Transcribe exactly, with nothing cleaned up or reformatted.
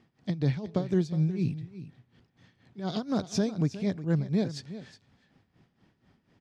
and to help others in need. Now, I'm not saying we can't reminisce.